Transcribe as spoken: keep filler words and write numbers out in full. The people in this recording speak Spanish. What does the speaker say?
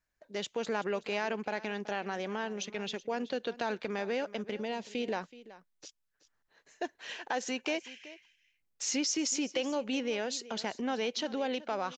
después la bloquearon para que no entrara nadie más, no sé qué, no sé cuánto, total, que me veo en primera fila. Así que, sí, sí, sí, tengo vídeos, o sea, no, de hecho Dua Lipa bajó